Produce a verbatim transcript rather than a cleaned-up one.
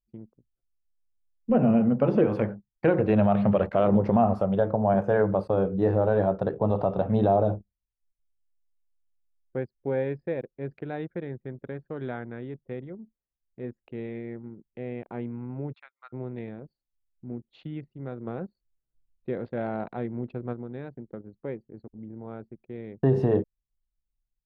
cinco. Bueno, me parece, o sea, creo que tiene margen para escalar mucho más. O sea, mirá cómo Ethereum pasó de diez dólares a tres, ¿cuánto está? Tres mil ahora. Pues puede ser. Es que la diferencia entre Solana y Ethereum es que mm, eh, hay muchas más monedas, muchísimas más. Sí, o sea, hay muchas más monedas, entonces pues eso mismo hace que, Sí, sí.